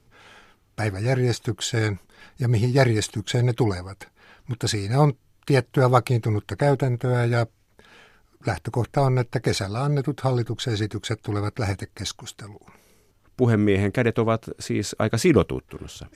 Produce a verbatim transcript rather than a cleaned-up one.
päiväjärjestykseen ja mihin järjestykseen ne tulevat. Mutta siinä on tiettyä vakiintunutta käytäntöä ja lähtökohta on, että kesällä annetut hallituksen esitykset tulevat lähetekeskusteluun. Puhemiehen kädet ovat siis aika sidotut tunnossa.